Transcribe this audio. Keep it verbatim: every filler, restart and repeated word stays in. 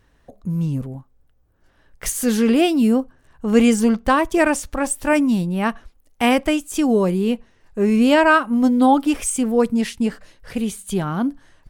миру. К сожалению, в результате распространения этой теории вера многих сегодняшних христиан